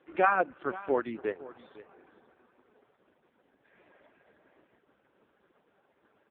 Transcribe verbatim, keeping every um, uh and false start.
God for forty days.